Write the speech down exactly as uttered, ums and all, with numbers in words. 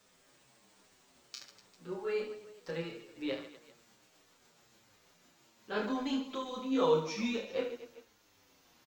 due, tre, via. L'argomento di oggi è